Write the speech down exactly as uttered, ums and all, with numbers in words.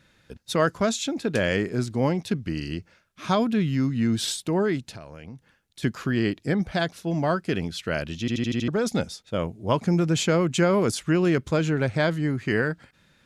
So our question today is going to be, how do you use storytelling to create impactful marketing strategy for your business? So welcome to the show, Joe. It's really a pleasure to have you here.